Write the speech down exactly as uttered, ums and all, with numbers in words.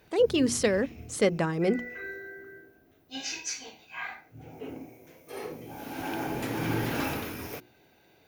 Thank you, sir, said Diamond. 이십 층입니다.